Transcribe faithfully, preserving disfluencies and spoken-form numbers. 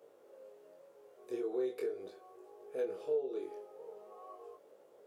the awakened and holy